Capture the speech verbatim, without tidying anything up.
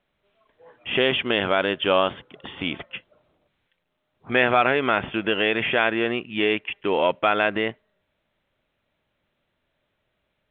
شش محور جاسک سیرک. محورهای مسدود غیر شریانی یک، دو آب بلده،